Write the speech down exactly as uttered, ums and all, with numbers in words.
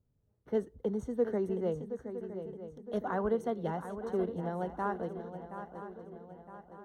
Because, and this is the crazy thing, if I would have said yes to an email like that, like,